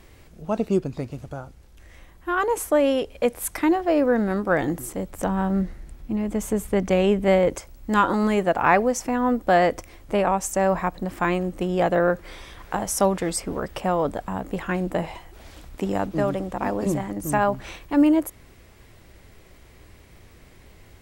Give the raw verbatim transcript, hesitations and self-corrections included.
What have you been thinking about? Honestly, it's kind of a remembrance. It's, um, you know, this is the day that not only that I was found, but they also happened to find the other uh, soldiers who were killed uh, behind the, the uh, building mm-hmm. that I was in. Mm-hmm. So, I mean, it's